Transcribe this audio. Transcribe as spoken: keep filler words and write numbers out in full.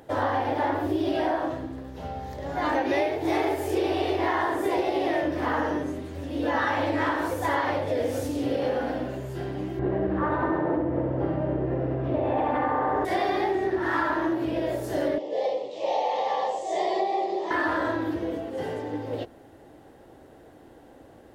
Leider vier, damit es jeder sehen kann, die Weihnachtszeit ist hier. Kerzen an, wir zünden Kerzen an.